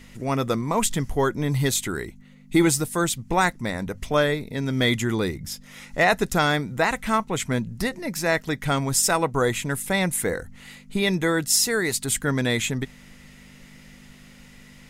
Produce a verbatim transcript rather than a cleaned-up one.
one of the most important in history. He was the first black man to play in the major leagues. At the time, that accomplishment didn't exactly come with celebration or fanfare. He endured serious discrimination.